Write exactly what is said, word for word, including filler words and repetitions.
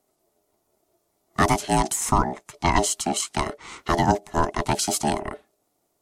Att ett helt folk, det östtyska, hade upphört att existera.